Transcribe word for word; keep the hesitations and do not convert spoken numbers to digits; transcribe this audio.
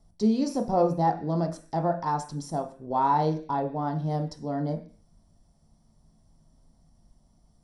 Do you suppose that lummox ever asked himself why I want him to learn it?